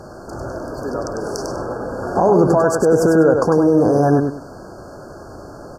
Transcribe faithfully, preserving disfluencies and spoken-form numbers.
All of the parts go through a cleaning and